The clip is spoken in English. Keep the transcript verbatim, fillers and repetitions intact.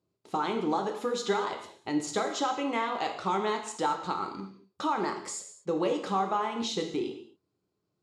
Find love at first drive and start shopping now at CarMax dot com. CarMax, the way car buying should be.